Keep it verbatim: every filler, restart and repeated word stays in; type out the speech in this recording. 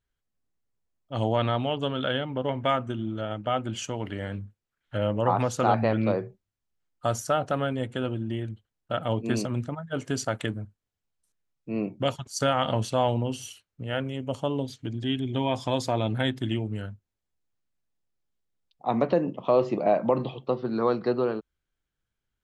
هو انا معظم الايام بروح بعد ال... بعد الشغل يعني. آه، بروح على مثلا الساعة كام من طيب؟ على الساعة تمانية كده بالليل، او تسعة، امم. من تمانية ل تسعة كده. امم. باخد ساعة او ساعة ونص يعني، بخلص بالليل اللي هو خلاص على نهاية اليوم يعني. عامة خلاص، يبقى برضه حطها في اللي هو الجدول